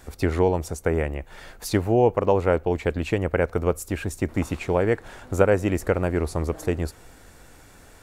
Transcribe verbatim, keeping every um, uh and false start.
в тяжелом состоянии. Всего продолжают получать лечение порядка двадцати шести тысяч человек, заразились коронавирусом за последние